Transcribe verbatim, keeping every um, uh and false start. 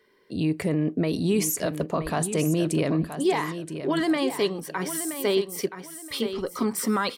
you can make use can of the podcasting medium. The podcasting yeah. medium. One of the main yeah. things I say to I people that come to my